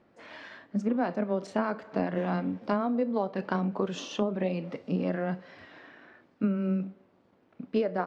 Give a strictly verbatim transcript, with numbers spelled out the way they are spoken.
Es gribētu varbūt sākt ar tām bibliotekām, kuras šobrīd ir mm, piedāvā